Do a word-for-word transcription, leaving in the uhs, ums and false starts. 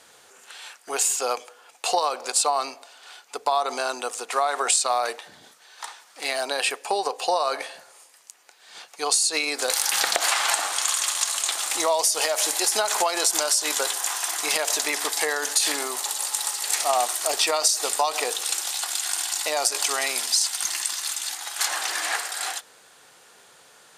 with the plug that's on the bottom end of the driver's side. And as you pull the plug, you'll see that you also have to, it's not quite as messy, but you have to be prepared to uh, adjust the bucket as it drains.